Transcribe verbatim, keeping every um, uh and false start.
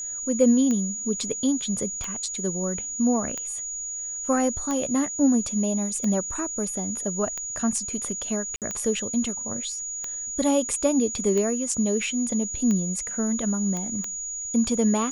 with the meaning which the ancients attached to the word mores, for I apply it not only to manners in their proper sense of what constitutes a character of social intercourse, but I extend it to the various notions and opinions current among men, and to the mass